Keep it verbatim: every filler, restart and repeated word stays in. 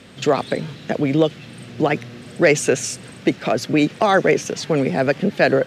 dropping, that we look like racists because we are racist when we have a Confederate